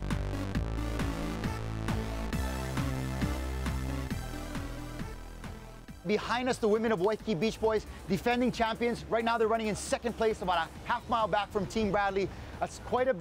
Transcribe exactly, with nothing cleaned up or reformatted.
Behind us, the women of Waikiki Beach Boys, defending champions. Right now, they're running in second place, about a half mile back from Team Bradley. That's quite a